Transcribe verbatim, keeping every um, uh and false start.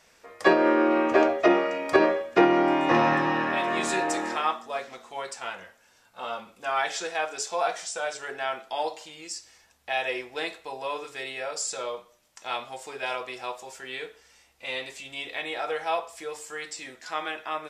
and use it to comp like McCoy Tyner. Um, now I actually have this whole exercise written out in all keys at a link below the video, so um, hopefully that'll be helpful for you. And if you need any other help, feel free to comment on the